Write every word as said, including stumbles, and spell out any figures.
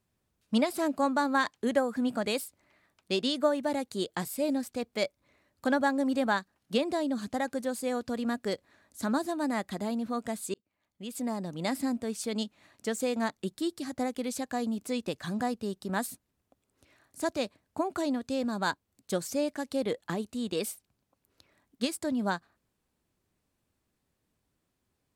皆さんこんばんは、有働文子です。レディーゴー茨城明日へのステップ。この番組では現代の働く女性を取り巻くさまざまな課題にフォーカスし、リスナーの皆さんと一緒に女性が生き生き働ける社会について考えていきます。さて、今回のテーマは女性×アイティー です。ゲストには